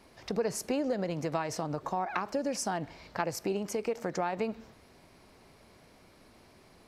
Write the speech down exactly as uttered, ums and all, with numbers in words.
to put a speed limiting device on the car after their son got a speeding ticket for driving